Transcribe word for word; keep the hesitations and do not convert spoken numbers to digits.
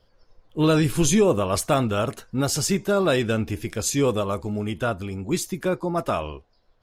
La difusió de l'estàndard necessita la identificació de la comunitat lingüística com a tal.